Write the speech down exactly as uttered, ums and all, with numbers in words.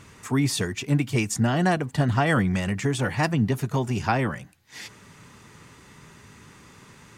Research indicates nine out of ten hiring managers are having difficulty hiring.